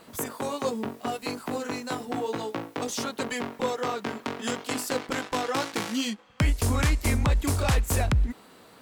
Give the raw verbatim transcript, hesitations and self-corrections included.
психологу, а він хворий на голову. А що тобі порадив? Якісь препарати? Ні. Пить, курить і матюкаться.